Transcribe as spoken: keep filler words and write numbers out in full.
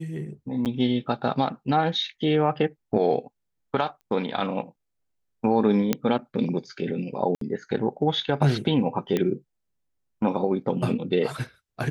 えー、で握り方。まあ、軟式は結構、フラットに、あの、ボールにフラットにぶつけるのが多いんですけど、公式はやっぱはい。スピンをかけるのが多いと思うあ、ので、あり